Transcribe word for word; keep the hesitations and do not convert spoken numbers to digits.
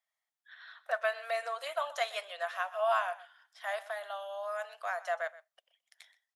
แต่เป็นเมนูที่ต้องใจเย็นอยู่นะคะ เพราะว่าใช้ไฟร้อนกว่าจะแบบ